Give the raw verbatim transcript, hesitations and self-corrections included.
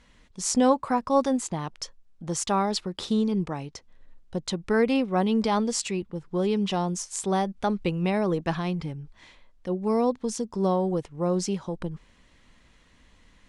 The snow crackled and snapped, the stars were keen and bright, but to Bertie, running down the street with William John's sled thumping merrily behind him, the world was aglow with rosy hope and